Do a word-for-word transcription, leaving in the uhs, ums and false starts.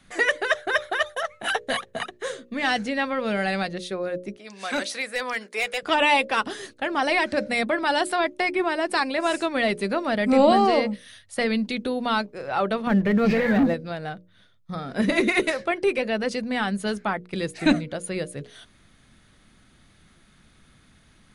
मी आजीना पण बोलवणार आहे माझ्या शोवरती की मनश्री जे म्हणते ते खरं आहे का, कारण मलाही आठवत नाही. पण मला असं वाटतंय की मला चांगले मार्क मिळायचे ग मराठीत, म्हणजे seventy two mark out of hundred वगैरे मिळालेत मला. हा पण ठीक आहे, कदाचित मी आन्सर्स पाठ केले असतील नीट, असंही असेल.